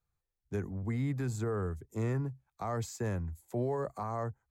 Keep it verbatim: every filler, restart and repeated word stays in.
that we deserve in our sin for our